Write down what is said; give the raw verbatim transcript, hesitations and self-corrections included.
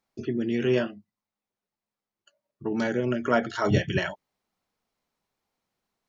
พิมพ์วันนี้เรื่องรู้ไหมเรื่องนั้นกลายเป็นข่าวใหญ่ไปแล้ว